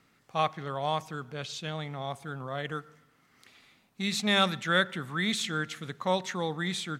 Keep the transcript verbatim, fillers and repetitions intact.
popular author, best-selling author and writer. He's now the director of research for the Cultural Research